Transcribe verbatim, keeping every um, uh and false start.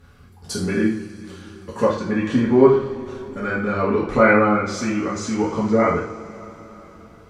to MIDI across the MIDI keyboard, and then uh, we'll play around and see and see what comes out of it.